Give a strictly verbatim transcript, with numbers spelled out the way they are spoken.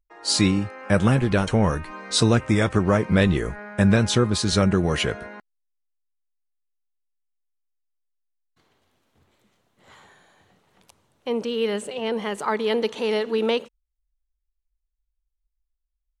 See Atlanta dot org, select the upper right menu, and then Services under Worship. Indeed, as Ann has already indicated, we make